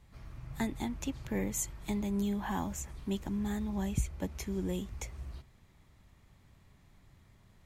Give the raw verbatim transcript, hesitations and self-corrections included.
An empty purse and a new house make a man wise but too late.